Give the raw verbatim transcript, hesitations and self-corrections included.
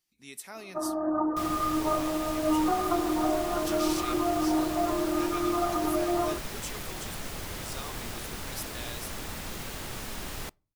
the Italians just